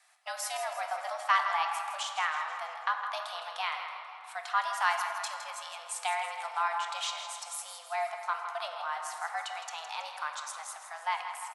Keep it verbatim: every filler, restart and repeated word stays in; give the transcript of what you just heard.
No sooner were the little fat legs pushed down than up they came again, for Toddy's eyes were too busy in staring at the large dishes to see where the plum pudding was for her to retain any consciousness of her legs.